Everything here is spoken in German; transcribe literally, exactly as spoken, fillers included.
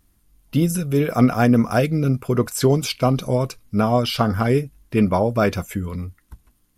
Diese will an einem eigenen Produktionsstandort nahe Shanghai den Bau weiterführen.